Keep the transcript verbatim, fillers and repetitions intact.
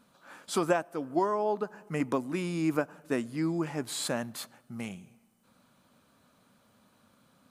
so that the world may believe that you have sent me.